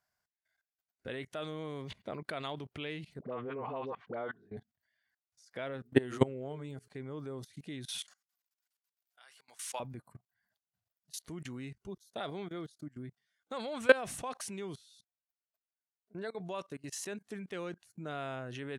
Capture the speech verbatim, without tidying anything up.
Pera aí que tá no, tá no canal do Play, que eu tava vendo House of Cards. Esse cara beijou um homem, eu fiquei, meu Deus, o que que é isso? Ai, que homofóbico. Estúdio I. Putz, tá, vamos ver o Estúdio I. Não, vamos ver a Fox News. O nego bota aqui, cento e trinta e oito na G V